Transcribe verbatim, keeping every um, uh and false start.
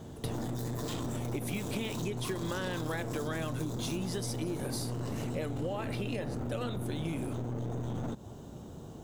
If you can't get your mind wrapped around who Jesus is and what he has done for you,